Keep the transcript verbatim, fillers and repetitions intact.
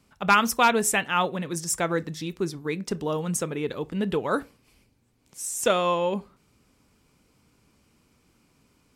A bomb squad was sent out when it was discovered the Jeep was rigged to blow when somebody had opened the door. So